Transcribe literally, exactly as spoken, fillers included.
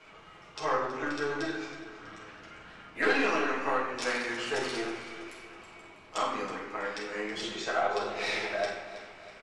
Pardon your business. You're the only one parking in Vegas, thank you. I'm the only one parking in Vegas. You said I wasn't.